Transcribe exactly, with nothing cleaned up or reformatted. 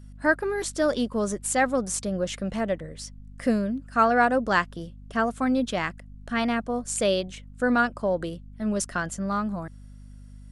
Herkimer still equals its several distinguished competitors: Coon, Colorado Blackie, California Jack, Pineapple, Sage, Vermont Colby, and Wisconsin Longhorn.